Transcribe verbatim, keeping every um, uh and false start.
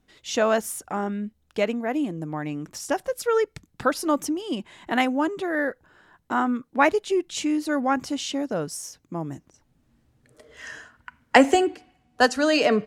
show us um, getting ready in the morning, stuff that's really personal to me. And I wonder, um, why did you choose or want to share those moments? I think that's really im-